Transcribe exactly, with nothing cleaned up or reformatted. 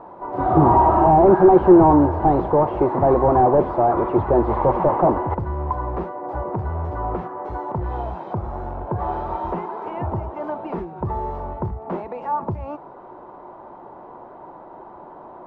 Uh, information on playing squash is available on our website, which is guernsey squash dot com.